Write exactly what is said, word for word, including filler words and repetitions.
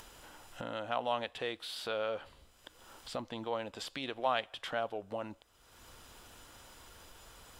uh, how long it takes uh, something going at the speed of light to travel one